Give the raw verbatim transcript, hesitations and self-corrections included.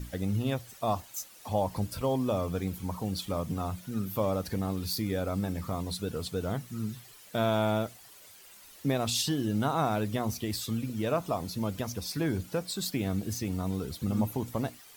lägenhet att ha kontroll över informationsflödena mm. för att kunna analysera människan och så vidare och så vidare. Mm. Uh, medan Kina är ett ganska isolerat land som har ett ganska slutet system i sin analys, men mm. de har fortfarande